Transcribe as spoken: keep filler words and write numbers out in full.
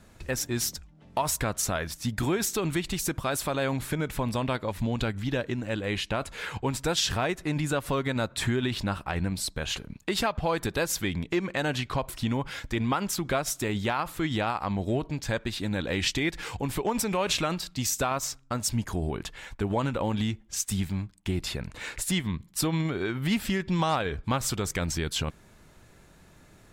Es ist Oscar-Zeit. Die größte und wichtigste Preisverleihung findet von Sonntag auf Montag wieder in L A statt und das schreit in dieser Folge natürlich nach einem Special. Ich habe heute deswegen im Energy Kopfkino den Mann zu Gast, der Jahr für Jahr am roten Teppich in L A steht und für uns in Deutschland die Stars ans Mikro holt. The one and only Steven Gätjen. Steven, zum wievielten Mal machst du das Ganze jetzt schon?